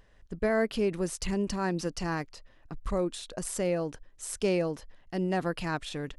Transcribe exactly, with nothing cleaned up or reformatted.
The barricade was ten times attacked, approached, assailed, scaled, and never captured.